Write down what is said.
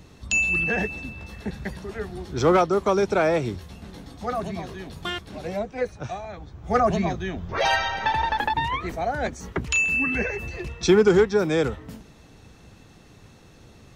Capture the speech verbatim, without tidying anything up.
Moleque. Jogador com a letra R. Ronaldinho. Ronaldinho. Falei antes. Ah, Ronaldinho. Ronaldinho. Quem fala antes? Moleque. Time do Rio de Janeiro.